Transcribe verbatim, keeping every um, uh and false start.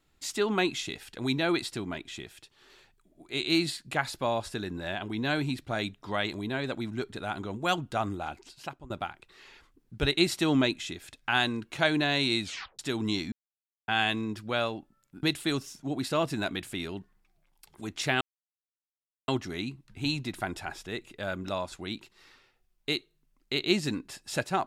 Still makeshift, and we know it's still makeshift. It is Gaspar still in there, and we know he's played great, and we know that we've looked at that and gone, well done, lad, slap on the back. But it is still makeshift, and Kone is still new. And, well, midfield, what we started in that midfield with Chowdhury, he did fantastic um, last week. It it isn't set up